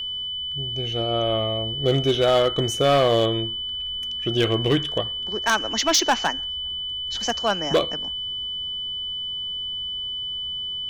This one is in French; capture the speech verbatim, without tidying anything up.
Déjà, même déjà comme ça, euh, je veux dire brut quoi. Brut. Ah, bah, moi, moi je suis pas fan. Je trouve ça trop amer. Bah. Mais bon.